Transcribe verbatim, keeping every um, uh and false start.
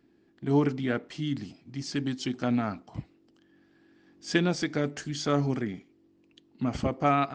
le hore diaphili di sebetswe ka nako. Sena se ka thusa hore mafapha